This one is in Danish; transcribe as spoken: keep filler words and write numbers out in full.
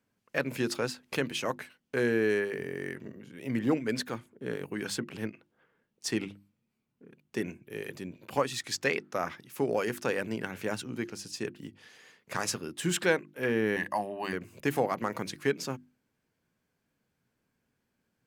atten fireogtres, kæmpe chok. Øh, en million mennesker øh, ryger simpelthen til den, øh, den preussiske stat, der i få år efter i atten enoghalvfjerds udvikler sig til at blive kejseriget Tyskland, øh, og øh, det får ret mange konsekvenser.